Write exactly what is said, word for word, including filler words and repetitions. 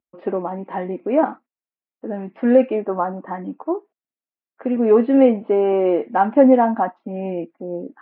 주로 많이 달리고요. 그 다음에 둘레길도 많이 다니고, 그리고 요즘에 이제 남편이랑 같이 그